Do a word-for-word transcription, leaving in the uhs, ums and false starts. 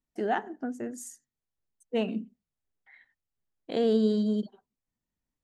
ciudad, entonces, sí. Y